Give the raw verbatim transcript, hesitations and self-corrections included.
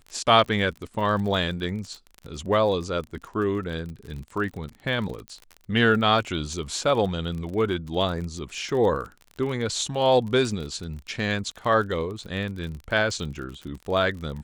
stopping at the farm landings, as well as at the crude and infrequent hamlets, mere notches of settlement in the wooded lines of shore, doing a small business in chance cargoes and in passengers who flagged them